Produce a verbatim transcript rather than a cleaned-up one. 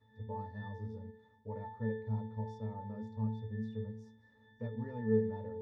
to buy houses and what our credit card costs are and those types of instruments that really, really matter.